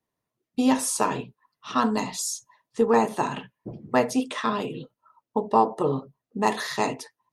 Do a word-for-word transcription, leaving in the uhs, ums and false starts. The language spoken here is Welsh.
Buasai hanes ddiweddar wedi cael o bobl, merched